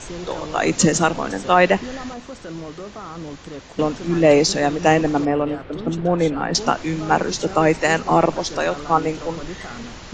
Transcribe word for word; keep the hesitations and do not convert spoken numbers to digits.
tavallaan itseisarvoinen taide. On yleisö ja mitä enemmän meillä on niin moninaista ymmärrystä taiteen arvosta, jotka on niin kuin